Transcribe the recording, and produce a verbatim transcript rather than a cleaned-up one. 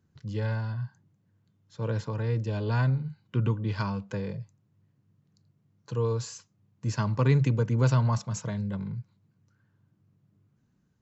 kerja, sore-sore jalan, duduk di halte. Terus disamperin tiba-tiba sama mas-mas random.